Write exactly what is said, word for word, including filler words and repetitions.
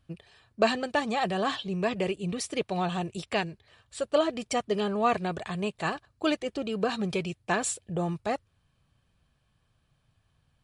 Bahan mentahnya adalah limbah dari industri pengolahan ikan. Setelah dicat dengan warna beraneka, kulit itu diubah menjadi tas, dompet,